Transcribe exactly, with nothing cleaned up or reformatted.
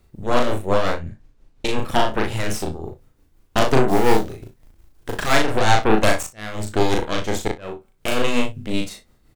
one of one, incomprehensible, otherworldly, the kind of rapper that sounds good on just about any beat